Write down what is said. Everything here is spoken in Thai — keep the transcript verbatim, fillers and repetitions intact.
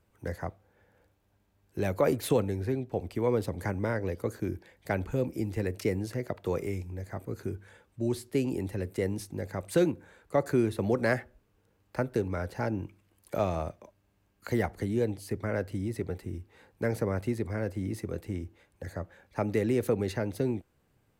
นะครับแล้วก็อีกส่วนหนึ่งซึ่งผมคิดว่ามันสำคัญมากเลยก็คือการเพิ่ม intelligence ให้กับตัวเองนะครับก็คือ boosting intelligence นะครับซึ่งก็คือสมมุตินะท่านตื่นมาท่านเอ่อขยับขยื่นสิบห้านาทียี่สิบนาทีนั่งสมาธิสิบห้านาทียี่สิบนาทีนะครับทำ daily affirmation ซึ่ง